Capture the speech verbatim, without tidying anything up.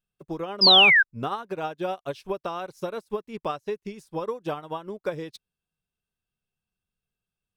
પુરાણમાં નાગ રાજા અશ્વતાર સરસ્વતી પાસેથી સ્વરો જાણવાનું કહે છે.